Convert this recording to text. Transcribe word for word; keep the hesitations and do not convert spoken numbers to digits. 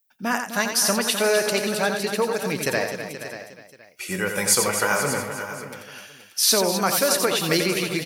Matt, thanks so much for taking time to talk with me today. Peter, thanks so much for having me. So my first question, maybe if you could